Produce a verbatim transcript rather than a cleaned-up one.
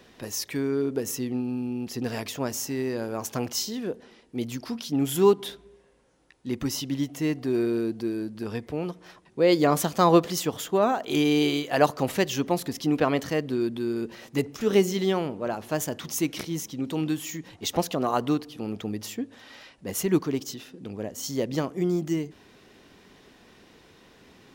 parce que bah, c'est, une, c'est une réaction assez euh, instinctive, mais du coup qui nous ôte les possibilités de, de, de répondre. Ouais, il y a un certain repli sur soi, et alors qu'en fait, je pense que ce qui nous permettrait de, de, d'être plus résilients, voilà, face à toutes ces crises qui nous tombent dessus, et je pense qu'il y en aura d'autres qui vont nous tomber dessus, bah, c'est le collectif. Donc voilà, s'il y a bien une idée